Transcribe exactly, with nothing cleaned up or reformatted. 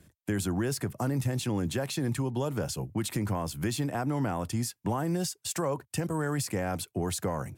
There's a risk of unintentional injection into a blood vessel, which can cause vision abnormalities, blindness, stroke, temporary scabs, or scarring.